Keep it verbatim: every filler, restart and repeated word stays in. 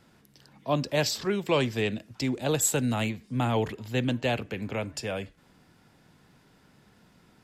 Ond ers rhyw flwyddyn, dyw elusennau mawr ddim yn derbyn grantiau.